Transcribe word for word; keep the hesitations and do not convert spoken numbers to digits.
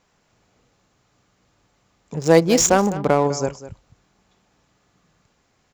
зайди сам в браузер